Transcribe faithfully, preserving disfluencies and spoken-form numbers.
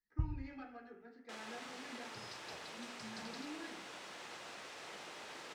พรุ่งนี้มันวันหยุดราชการแล้วไม่อยากมีข่าวด้วย